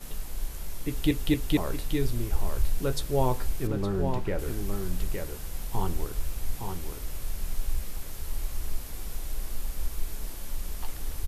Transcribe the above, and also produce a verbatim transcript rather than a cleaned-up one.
It, give, give, give, it gives me heart. Let's walk and Let's learn walk together. And learn together. Onward, onward.